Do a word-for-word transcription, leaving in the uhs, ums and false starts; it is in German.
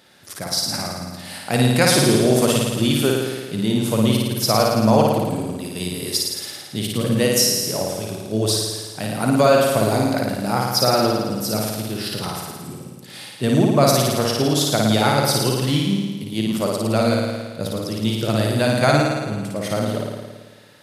Gassen haben. Ein Inkassobüro verschickt Briefe, in denen von nicht bezahlten Mautgebühren die Rede ist. Nicht nur im Netz ist die Aufregung groß. Ein Anwalt verlangt eine Nachzahlung und saftige Strafgebühren. Der mutmaßliche Verstoß kann Jahre zurückliegen, jedenfalls so lange, dass man sich nicht daran erinnern kann und wahrscheinlich auch